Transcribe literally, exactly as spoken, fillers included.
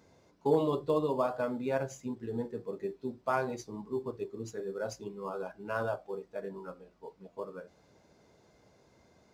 ¿Cómo todo va a cambiar simplemente porque tú pagues un brujo, te cruces de brazos y no hagas nada por estar en una mejor, mejor versión?